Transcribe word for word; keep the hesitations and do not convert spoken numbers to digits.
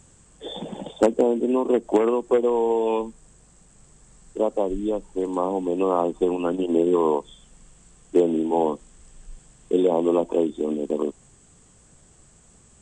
Exactamente no recuerdo, pero trataría de más o menos hace un año y medio venimos elevando las tradiciones.